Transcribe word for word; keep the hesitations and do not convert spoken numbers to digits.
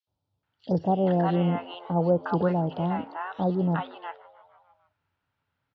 Elkar eragin hauek direla eta, haien arteko